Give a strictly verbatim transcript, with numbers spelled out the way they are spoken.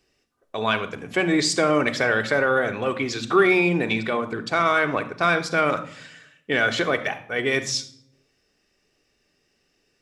align with an Infinity Stone, et cetera, et cetera. And Loki's is green and he's going through time, like the Time Stone, you know, shit like that. Like it's,